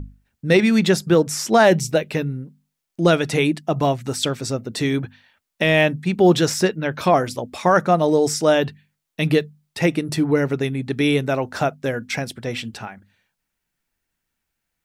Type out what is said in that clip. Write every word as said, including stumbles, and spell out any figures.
Maybe we just build sleds that can levitate above the surface of the tube, and people will just sit in their cars. They'll park on a little sled and get taken to wherever they need to be, and that'll cut their transportation time.